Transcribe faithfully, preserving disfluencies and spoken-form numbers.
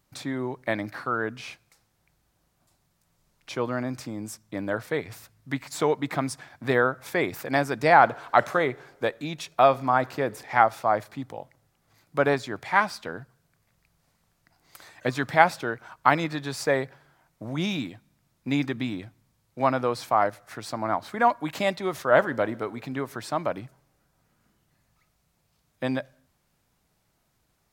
to and encourage children and teens in their faith. So it becomes their faith. And as a dad, I pray that each of my kids have five people. But as your pastor, as your pastor, I need to just say, we need to be one of those five for someone else. We don't, we can't do it for everybody, but we can do it for somebody. And